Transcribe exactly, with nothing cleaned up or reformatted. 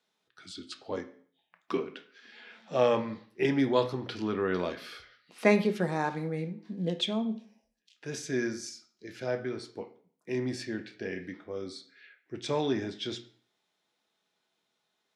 because it's quite good. Um, Amy, welcome to Literary Life. Thank you for having me, Mitchell. This is a fabulous book. Amy's here today because Rizzoli has just